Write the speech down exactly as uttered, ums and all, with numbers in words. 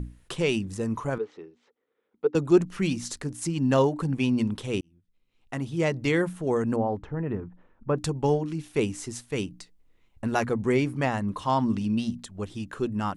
caves and crevices. But the good priest could see no convenient cave, and he had therefore no alternative but to boldly face his fate, and like a brave man calmly meet what he could not